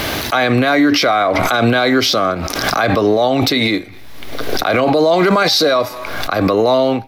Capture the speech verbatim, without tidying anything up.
I am now your child. I am now your son. I belong to you. I don't belong to myself. I belong